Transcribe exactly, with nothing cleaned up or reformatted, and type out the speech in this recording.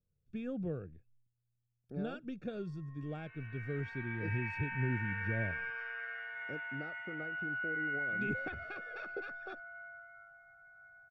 Spielberg. Yeah. Not because of the lack of diversity in his hit movie Jaws. Not for nineteen forty-one.